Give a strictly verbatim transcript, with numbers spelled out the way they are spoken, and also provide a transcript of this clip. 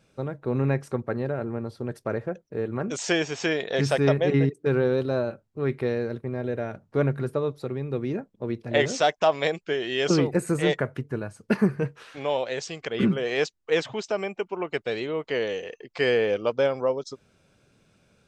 persona, con una ex compañera, al menos una expareja, el man. Sí, sí, sí, Y se, y exactamente. se revela, uy, que al final era, bueno, que le estaba absorbiendo vida o vitalidad. Exactamente. Y Uy, eso, ese es un eh, capitulazo. no, es increíble. Es, es justamente por lo que te digo que, que Love, Death and Robots